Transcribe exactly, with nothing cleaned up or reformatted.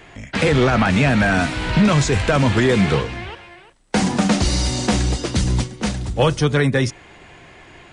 En la mañana nos estamos viendo. ocho treinta y cinco